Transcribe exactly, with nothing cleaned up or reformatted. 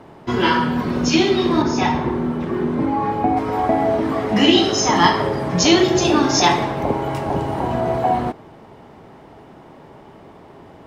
じゅうにごうしゃ、グリーン車はじゅういちごうしゃ。